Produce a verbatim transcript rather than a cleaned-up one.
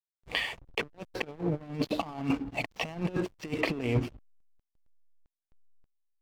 Tabasco went on extended sick leave.